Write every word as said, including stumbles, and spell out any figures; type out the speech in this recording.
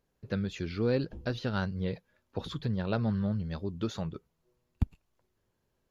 C'est à Monsieur Joël Aviragnet, pour soutenir l'amendement numéro deux cent deux.